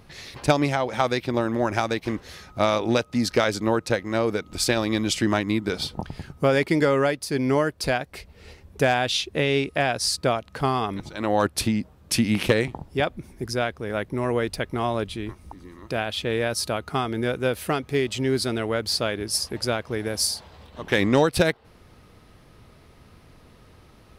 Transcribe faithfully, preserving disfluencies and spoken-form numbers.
Tell me how, how they can learn more and how they can uh, let these guys at Nortec know that the sailing industry might need this. Well, they can go right to nortec dash A S dot com. It's N O R T T E K? Yep, exactly, like Norway Technology dash A S dot com. And the, the front page news on their website is exactly this. Okay, Nortec